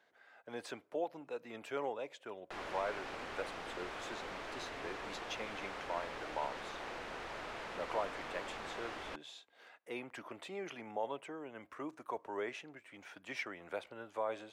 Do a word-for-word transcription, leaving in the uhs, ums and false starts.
And it's important that the internal and external providers of investment services anticipate these changing client demands. Now, client retention services aim to continuously monitor and improve the cooperation between fiduciary investment advisors